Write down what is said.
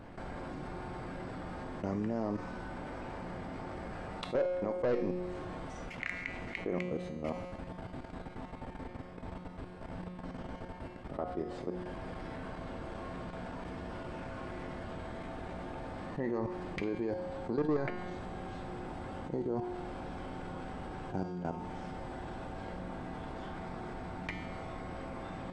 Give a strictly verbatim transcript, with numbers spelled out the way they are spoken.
Nom nom. But no fighting. They don't listen though. Obviously. Here you go, Olivia. Olivia. Here you go. Nom nom.